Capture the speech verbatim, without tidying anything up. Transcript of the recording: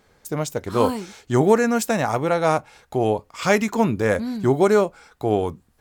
してましたけど、はい、汚れの下に油がこう入り込んで、うん、汚れをこう